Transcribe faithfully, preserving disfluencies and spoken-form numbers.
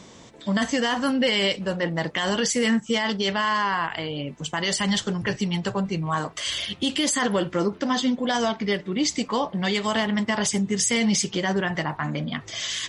Una ciudad donde, donde el mercado residencial lleva eh, pues varios años con un crecimiento continuado y que, salvo el producto más vinculado al alquiler turístico, no llegó realmente a resentirse ni siquiera durante la pandemia.